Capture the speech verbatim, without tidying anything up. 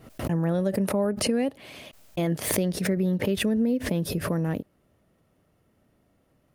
I'm really looking forward to it. And thank you for being patient with me. Thank you for not